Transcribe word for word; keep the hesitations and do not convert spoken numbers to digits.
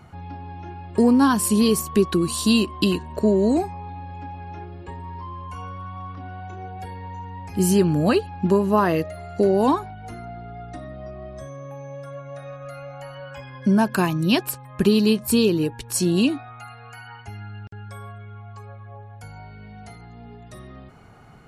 У нас есть петухи и ку. Зимой бывает хо. Наконец прилетели пти.